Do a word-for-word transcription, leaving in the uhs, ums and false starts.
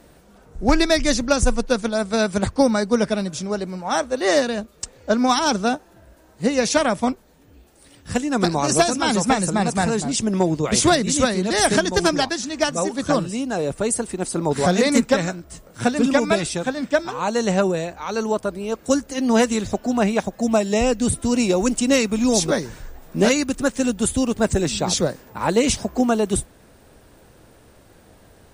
واللي ما يلقاش بلاصه في في الحكومه يقول لك راني باش نولي من المعارضه. ليه؟ المعارضه هي شرف. خلينا من المعارضه. اسمعني اسمعني اسمعني ما تخرجنيش من موضوعي بشوي بشوي. ليه؟ خلي تفهم العباد شنو قاعد يصير في تونس. خلينا يا فيصل في نفس الموضوع. خليني نكمل خلينا نكمل خلينا نكمل على الهواء على الوطنيه. قلت انه هذه الحكومه هي حكومه لا دستوريه، وانت نائب اليوم شوي. نائب تمثل الدستور وتمثل الشعب. شوي. علاش حكومه لا دستوريه؟